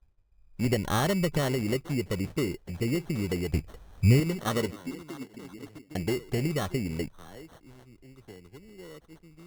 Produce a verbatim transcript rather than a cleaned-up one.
இதன் ஆரம்பகால இலக்கிய பதிப்பு ஜெயசியுடையது. மேலும் அவர் தெளிவாக இல்லை.